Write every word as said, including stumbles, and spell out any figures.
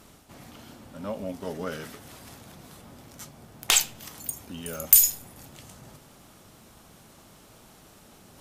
I know it won't go away, but the uh,